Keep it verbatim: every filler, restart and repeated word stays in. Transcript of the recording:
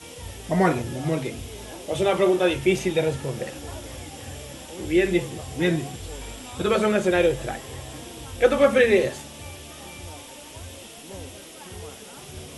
Vamos al game, vamos al game. Es una pregunta difícil de responder. Bien difícil, bien difícil. Esto va a ser un escenario extraño. ¿Qué tú preferirías?